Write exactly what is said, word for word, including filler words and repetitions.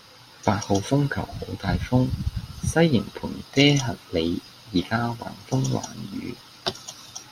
八號風球好大風，西營盤爹核里而家橫風橫雨